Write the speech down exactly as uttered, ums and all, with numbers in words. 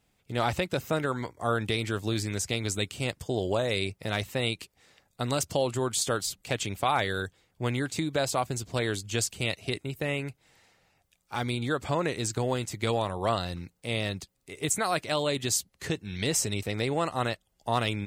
You know, I think the Thunder are in danger of losing this game because they can't pull away, and I think unless Paul George starts catching fire, when your two best offensive players just can't hit anything, I mean, your opponent is going to go on a run, and it's not like L A just couldn't miss anything. They went on a, on a